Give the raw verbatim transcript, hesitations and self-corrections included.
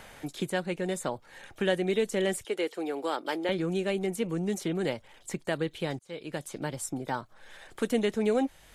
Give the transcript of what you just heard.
기자회견에서 블라디미르 젤렌스키 대통령과 만날 용의가 있는지 묻는 질문에 즉답을 피한 채 이같이 말했습니다. 푸틴 대통령은